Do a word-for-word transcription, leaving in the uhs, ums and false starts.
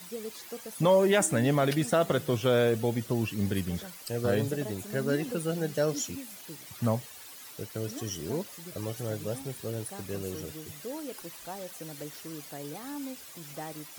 делать что-то... No jasné, nemali by sa, pretože bol by to už inbreeding. Treba inbreeding. Treba rýchlo zohnať ďalší. No. Preto ešte žijú a môžeme mať vlastnú slovenskú bielej žltú.